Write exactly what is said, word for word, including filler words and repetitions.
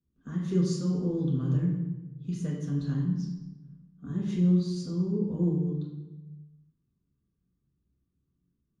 "I feel so old, mother," he said sometimes. "I feel so old."